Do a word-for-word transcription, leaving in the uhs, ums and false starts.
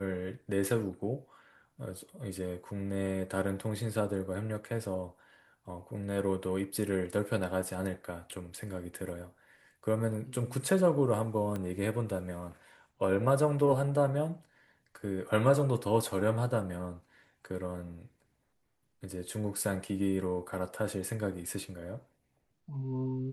내세우고 어, 이제 국내 다른 통신사들과 협력해서 어, 국내로도 입지를 넓혀 나가지 않을까 좀 생각이 들어요. 그러면 좀 구체적으로 한번 얘기해 본다면 얼마 정도 한다면 그 얼마 정도 더 저렴하다면 그런 이제 중국산 기기로 갈아타실 생각이 있으신가요?